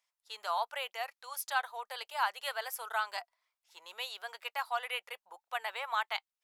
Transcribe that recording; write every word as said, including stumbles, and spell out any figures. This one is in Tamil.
இந்த ஆபரேட்டர் டூ ஸ்டார் ஹோட்டலுக்கே அதிக விலை சொல்றாங்க. இனிமே இவங்க கிட்ட ஹாலிடே ட்ரிப் புக் பண்ணவே மாட்டேன்.